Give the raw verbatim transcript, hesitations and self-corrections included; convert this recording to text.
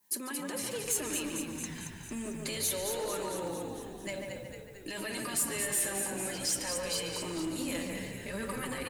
uma renda fixa mesmo, um tesouro, né? Levando em consideração como a gente está hoje a economia, eu recomendaria